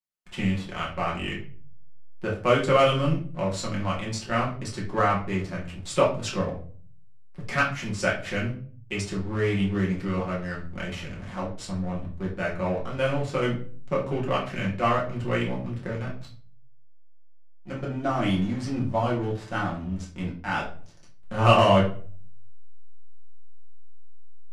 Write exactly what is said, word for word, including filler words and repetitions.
opportunity to add value. The photo element of something like Instagram is to grab the attention, stop the scroll. The caption section is to really, really drill home your information and help someone with their goal, and then also put a call to action in, direct them to where you want them to go next. Number nine, using viral sounds in ads. Oh,